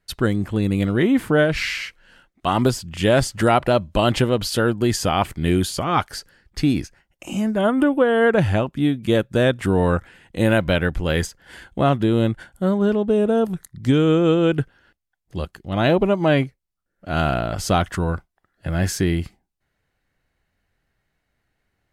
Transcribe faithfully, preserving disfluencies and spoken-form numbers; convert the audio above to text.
Spring cleaning and refresh. Bombas just dropped a bunch of absurdly soft new socks, tees, and underwear to help you get that drawer in a better place while doing a little bit of good. Look, when I open up my uh, sock drawer and I see